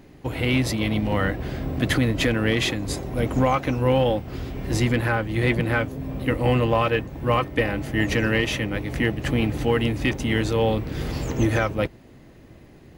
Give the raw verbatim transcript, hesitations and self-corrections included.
hazy anymore between the generations. Like rock and roll is even have you even have your own allotted rock band for your generation. Like if you're between forty and fifty years old, you have like